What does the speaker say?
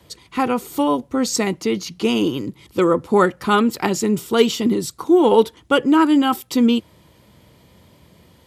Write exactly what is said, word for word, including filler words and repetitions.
had a full percentage gain. The report comes as inflation has cooled, but not enough to meet